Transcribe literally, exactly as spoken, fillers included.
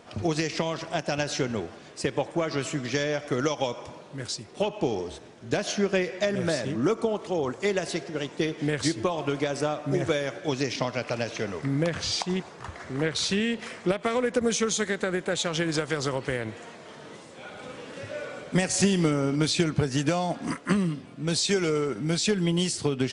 aux échanges internationaux. C'est pourquoi je suggère que l'Europe propose d'assurer elle-même le contrôle et la sécurité Merci. du port de Gaza Merci. ouvert aux échanges internationaux. Merci. Merci. La parole est à Monsieur le secrétaire d'État chargé des Affaires européennes. Merci, Monsieur le Président. Monsieur le, Monsieur le ministre de